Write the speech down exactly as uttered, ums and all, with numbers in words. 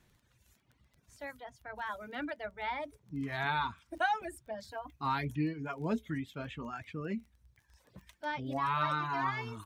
served us for a while. Remember the red? Yeah. That was special. I do. That was pretty special, actually. But you wow. know what, you guys?